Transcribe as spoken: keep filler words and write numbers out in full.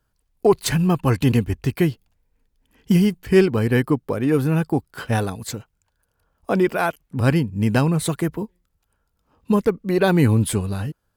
ओछ्यानमा पल्टिने बित्तिकै यही फेल भइरहेको परियोजनाको ख्याल आउँछ अनि रातभरि निदाउन सके पो म त बिरामी हुन्छु होला है।